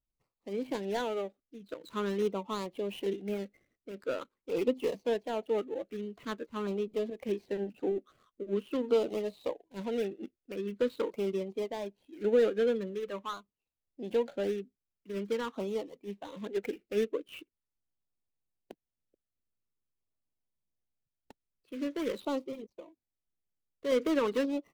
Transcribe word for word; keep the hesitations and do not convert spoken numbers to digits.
很想要的一种超能力的话，就是里面那个有一个角色叫做罗宾，他的超能力就是可以伸出无数个那个手，然后你每一个手可以连接在一起。如果有这个能力的话，你就可以连接到很远的地方，然后就可以飞过去。其实这也算是一种，对，这种就是